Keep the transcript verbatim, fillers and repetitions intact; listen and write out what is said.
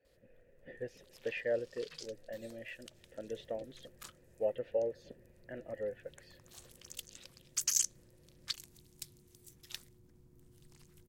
His specialty was animation of thunderstorms, waterfalls, and other effects.